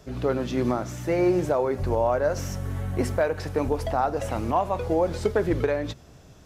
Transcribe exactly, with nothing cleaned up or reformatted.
Em torno de umas seis a oito horas. Espero que você tenha gostado dessa nova cor super vibrante.